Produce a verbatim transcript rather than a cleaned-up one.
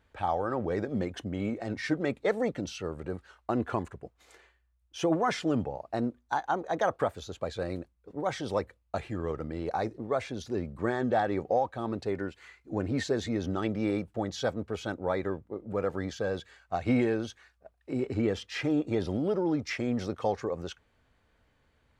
power in a way that makes me and should make every conservative uncomfortable. So Rush Limbaugh, and I, I'm, I got to preface this by saying Rush is like a hero to me. I, Rush is the granddaddy of all commentators. When he says he is ninety-eight point seven percent right or whatever he says, uh, he is. He, he has changed. He has literally changed the culture of this